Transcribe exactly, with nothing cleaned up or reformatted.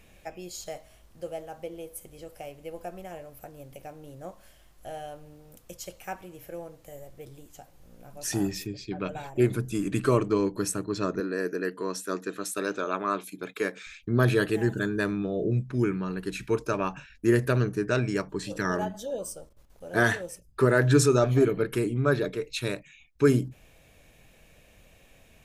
capisce dov'è la bellezza e dice ok, devo camminare, non fa niente, cammino, ehm, e c'è Capri di fronte, è bellissimo, cioè una cosa Sì, sì, sì, beh, io spettacolare. infatti ricordo questa cosa delle, delle coste alte frastagliate ad Amalfi perché immagina che noi Eh, prendemmo un pullman che ci portava direttamente da lì a co- Positano. coraggioso, Eh, coraggioso. coraggioso davvero perché immagina che c'è, poi